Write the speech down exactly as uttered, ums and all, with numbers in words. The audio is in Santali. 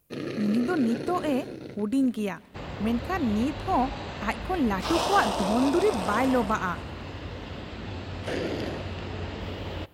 ᱩᱱᱤ ᱫᱚ ᱱᱤᱛᱚᱜ ᱮ ᱦᱩᱰᱤᱧ ᱜᱮᱭᱟ, ᱢᱮᱱᱠᱷᱟᱱ ᱱᱤᱛ ᱦᱚᱸ ᱟᱡ ᱠᱷᱚᱱ ᱞᱟᱹᱴᱩ ᱠᱚᱣᱟᱜ ᱫᱷᱚᱱ ᱫᱩᱨᱤᱵ ᱵᱟᱭ ᱞᱚᱵᱷᱟᱜᱼᱟ ᱾